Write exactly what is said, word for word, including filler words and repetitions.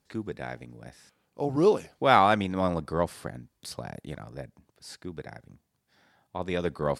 scuba diving with. Oh, really? Well, I mean, well, a girlfriend, you know, that scuba diving. All the other girl